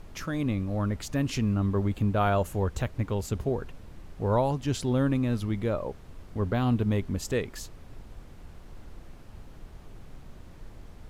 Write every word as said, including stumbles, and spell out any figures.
training or an extension number we can dial for technical support. We're all just learning as we go. We're bound to make mistakes.